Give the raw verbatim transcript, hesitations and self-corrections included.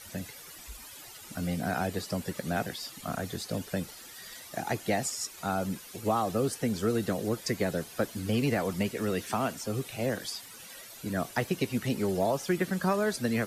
I think. I mean, I, I just don't think it matters. I just don't think, I guess, um, wow, those things really don't work together, but maybe that would make it really fun. So who cares? You know, I think if you paint your walls three different colors and then you have